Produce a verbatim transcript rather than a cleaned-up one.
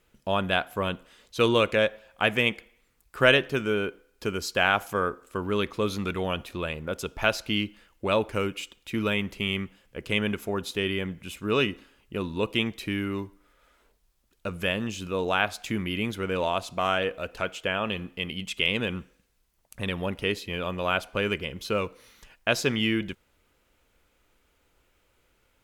on that front. So look, I, I think credit to the to the staff for for really closing the door on Tulane. That's a pesky, well-coached Tulane team that came into Ford Stadium just really, you know, looking to avenge the last two meetings where they lost by a touchdown in, in each game, and and in one case, you know, on the last play of the game. So S M U